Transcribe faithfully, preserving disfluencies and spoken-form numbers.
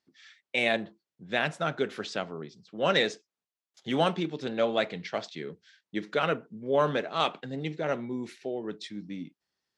And that's not good for several reasons. One is you want people to know, like, and trust you. You've got to warm it up, and then you've got to move forward to the